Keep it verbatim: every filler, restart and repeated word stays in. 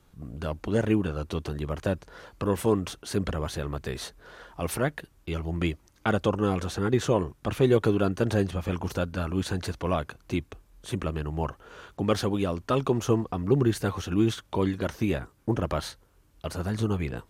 de poder riure de tot en llibertat, però el fons sempre va ser el mateix. El frac i el bombí. Ara torna als escenaris sol per fer allò que durant tants anys va fer al costat de Luis Sánchez Polac, tip, simplement humor. Conversa avui al Tal Com Som amb l'humorista José Luis Coll García. Un repàs als detalls d'una vida.